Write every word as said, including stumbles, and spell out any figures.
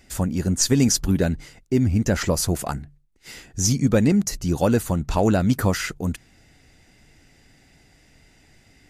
von ihren Zwillingsbrüdern im Hinterschlosshof an. Sie übernimmt die Rolle von Paula Mikosch und